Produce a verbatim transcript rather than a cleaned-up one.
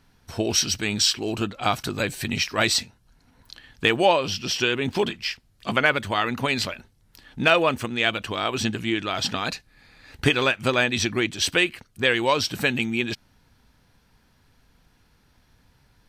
horses being slaughtered after they've finished racing. There was disturbing footage of an abattoir in Queensland. No one from the abattoir was interviewed last night. Peter V'landys agreed to speak. There he was, defending the industry.